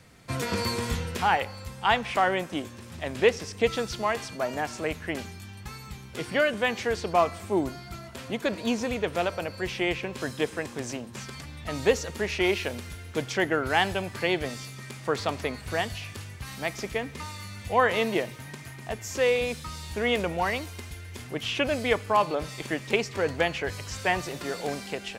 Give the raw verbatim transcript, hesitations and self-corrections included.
Hi, I'm Sharon T, and this is Kitchen Smarts by Nestle Cream. If you're adventurous about food, you could easily develop an appreciation for different cuisines. And this appreciation could trigger random cravings for something French, Mexican, or Indian at say three in the morning, which shouldn't be a problem if your taste for adventure extends into your own kitchen.